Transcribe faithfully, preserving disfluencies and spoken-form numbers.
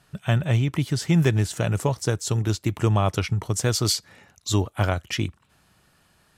ein erhebliches Hindernis für eine Fortsetzung des diplomatischen Prozesses, so Arakci.